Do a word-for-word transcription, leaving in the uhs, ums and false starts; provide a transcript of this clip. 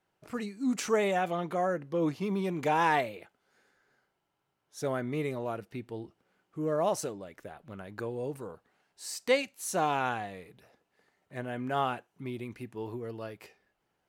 pretty outre avant-garde bohemian guy. So I'm meeting a lot of people who are also like that when I go over stateside. And I'm not meeting people who are like,